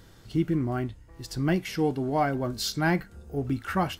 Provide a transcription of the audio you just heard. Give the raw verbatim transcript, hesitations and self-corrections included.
Keep in mind is to make sure the wire won't snag or be crushed